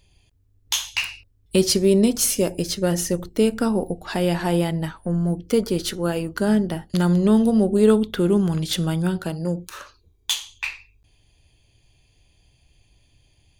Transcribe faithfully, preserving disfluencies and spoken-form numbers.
Ekibiina ekitsya ekibaase kuteekaho okuhayahayana omu butegyeki bwa Uganda na munonga omu bwire obu turimu nikimanywa nka N U P.